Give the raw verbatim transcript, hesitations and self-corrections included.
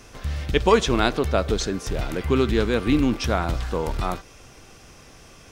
E poi c'è un altro tratto essenziale, quello di aver rinunciato a